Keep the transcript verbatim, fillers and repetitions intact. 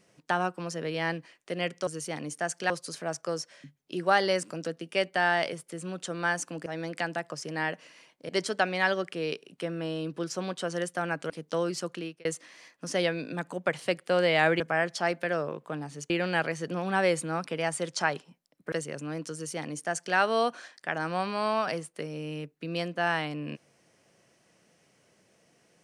cómo se veían, tener todos, decían, estás clavos, tus frascos iguales, con tu etiqueta, este es mucho más, como que a mí me encanta cocinar. De hecho, también algo que, que me impulsó mucho a hacer Estado Natural, que todo hizo clic, es, no sé, yo me acuerdo perfecto de abrir, preparar chai, pero con las escribir una receta, no, una vez, ¿no? Quería hacer chai, precias, ¿no? Entonces decían, necesitas clavo, cardamomo, este, pimienta en...